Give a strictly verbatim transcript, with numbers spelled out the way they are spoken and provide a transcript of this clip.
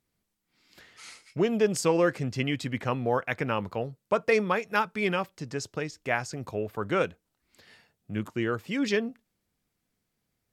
Wind and solar continue to become more economical, but they might not be enough to displace gas and coal for good. Nuclear fusion